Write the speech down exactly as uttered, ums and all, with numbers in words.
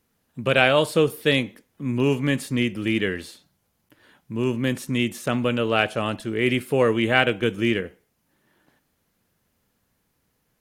But I also think movements need leaders. Movements need someone to latch on to. eighty-four, we had a good leader.